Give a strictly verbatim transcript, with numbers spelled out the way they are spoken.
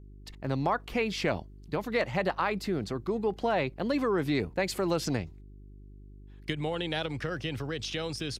and The Mark Kaye Show. Don't forget, head to iTunes or Google Play and leave a review. Thanks for listening. Good morning, Adam Kirk in for Rich Jones this